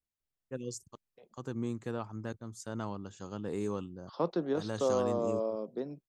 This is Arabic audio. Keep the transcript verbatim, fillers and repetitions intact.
كده يا اسطى، خاطب مين كده؟ وعندها كام سنة؟ ولا شغالة ايه؟ ولا خاطب يا أهلها اسطى شغالين ايه؟ بنت